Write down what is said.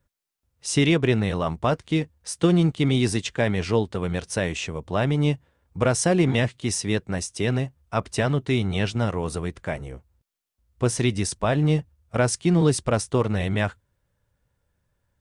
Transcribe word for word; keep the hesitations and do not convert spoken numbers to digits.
Серебряные лампадки с тоненькими язычками желтого мерцающего пламени бросали мягкий свет на стены, обтянутые нежно-розовой тканью. Посреди спальни раскинулась просторная мягкая